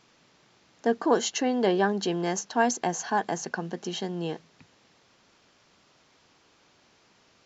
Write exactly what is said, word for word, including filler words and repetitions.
the coach trained the young gymnast twice as hard as the competition neared